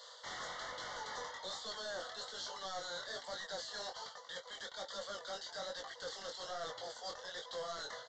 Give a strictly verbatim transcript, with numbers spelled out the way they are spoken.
Au sommaire de ce journal, invalidation de plus de quatre-vingts candidats à la députation nationale pour fraude électorale.